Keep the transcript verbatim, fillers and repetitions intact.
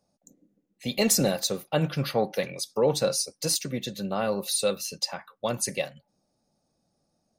The Internet of Uncontrolled Things brought us a distributed denial-of-service attack once again.